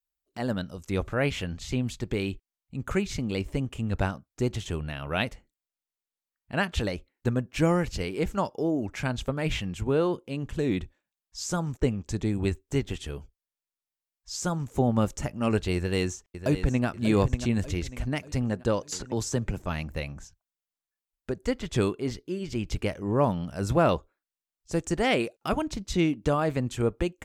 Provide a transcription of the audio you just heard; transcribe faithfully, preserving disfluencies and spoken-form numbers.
element of the operation seems to be increasingly thinking about digital now, right? And actually, the majority, if not all, transformations will include something to do with digital. Some form of technology that is that opening is, up new opening opportunities, up, connecting up, the dots, or simplifying things. But digital is easy to get wrong as well. So today, I wanted to dive into a big